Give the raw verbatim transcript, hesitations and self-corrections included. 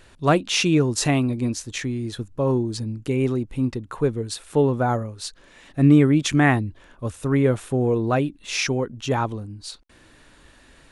Light shields hang against the trees with bows and gaily painted quivers full of arrows, and near each man are three or four light, short javelins.